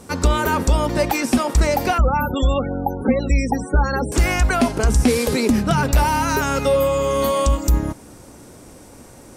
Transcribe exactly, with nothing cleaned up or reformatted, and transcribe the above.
Agora vão ter que sofrer calado, feliz estará sempre ou pra sempre largado.